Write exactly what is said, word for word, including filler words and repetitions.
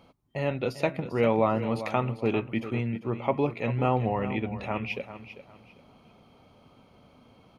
And a second rail line was contemplated between Republic and Melmore in Eden Township.